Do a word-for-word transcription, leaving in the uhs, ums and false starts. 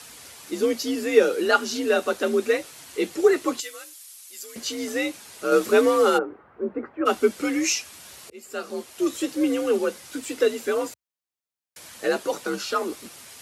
Ils ont utilisé euh, l'argile, la pâte à modeler. Et pour les Pokémon, ils ont utilisé euh, vraiment un, une texture un peu peluche. Et ça rend tout de suite mignon et on voit tout de suite la différence. Elle apporte un charme